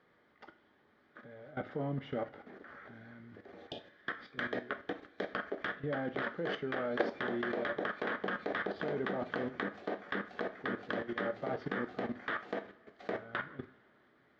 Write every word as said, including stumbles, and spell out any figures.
uh, a foam shop. Um, so yeah, I just pressurised the uh, soda bottle with a uh, bicycle pump. Um, it